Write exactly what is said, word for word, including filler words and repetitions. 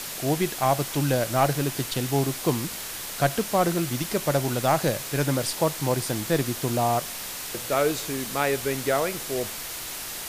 Covid ஆபத்துள்ள நாடுகளுக்கு செல்வோருக்கும் கட்டுப்பாடுகள் விதிக்கப்படவுள்ளதாக பிரதமர் ஸ்காட் மோரிசன் தெரிவித்துள்ளார். Those who may have been going for